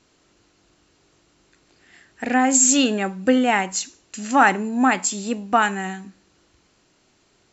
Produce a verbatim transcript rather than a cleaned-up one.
разиня блядь тварь мать ебаная